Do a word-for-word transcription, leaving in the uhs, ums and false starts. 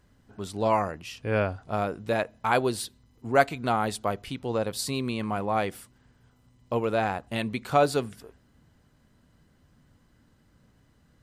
was large. Yeah. Uh, that I was recognized by people that have seen me in my life over that. And because of